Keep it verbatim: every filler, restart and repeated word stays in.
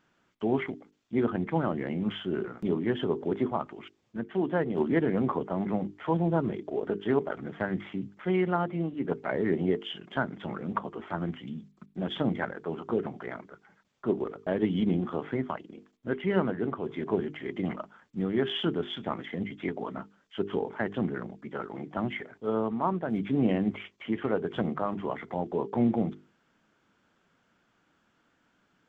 多数。一个很重要原因是纽约是个国际化都市，那住在纽约的人口当中，出生在美国的只有百分之三十七，非拉丁裔的白人也只占总人口的三分之一，那剩下的都是各种各样的各国的来的移民和非法移民。那这样的人口结构就决定了纽约市的市长的选举结果呢，是左派政治人物比较容易当选。呃，马姆达尼今年提提出来的政纲主要是包括公共